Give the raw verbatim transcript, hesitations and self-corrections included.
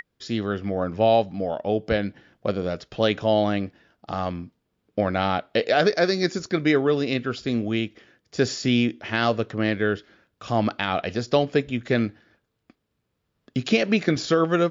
receivers more involved, more open, whether that's play calling um, or not. I, th- I think it's just going to be a really interesting week to see how the Commanders come out. I just don't think you can, you can't be conservative